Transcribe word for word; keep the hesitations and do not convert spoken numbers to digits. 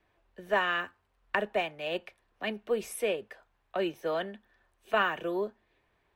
dda, arbennig, mae'n bwysig, oeddwn, farw,